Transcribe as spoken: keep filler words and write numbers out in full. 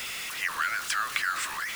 He ran it through carefully.